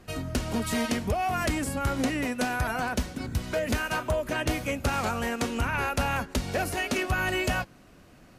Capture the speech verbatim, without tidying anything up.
Curtir de boa e sua vida, beijar a boca de quem tá valendo nada. Eu sei que vai ligar